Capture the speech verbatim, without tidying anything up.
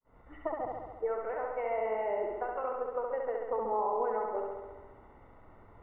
Yo creo que tanto los escoceses como, bueno, pues